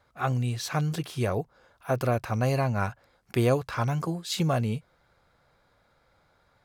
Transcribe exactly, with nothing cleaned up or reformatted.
आंनि सानरिखियाव आद्रा थानाय रांआ बेयाव थानांगौ सिमानि